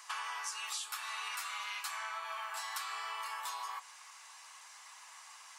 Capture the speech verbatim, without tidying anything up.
This waiting hour.